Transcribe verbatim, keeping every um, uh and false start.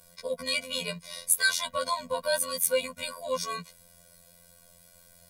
окна и двери. Старший по дому показывает свою прихожую.